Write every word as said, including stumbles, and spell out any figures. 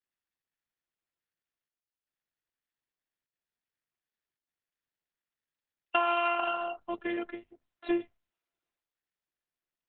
Ah, ok, ok. Sí.